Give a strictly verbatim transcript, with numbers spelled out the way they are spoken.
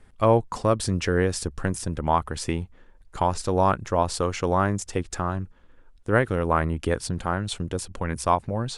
Oh, clubs injurious to Princeton democracy. Cost a lot, draw social lines, take time. The regular line you get sometimes from disappointed sophomores.